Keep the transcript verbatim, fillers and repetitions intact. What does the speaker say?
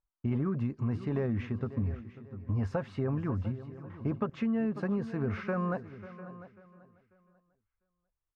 И люди, населяющие этот мир, не совсем люди, и подчиняются они совершенно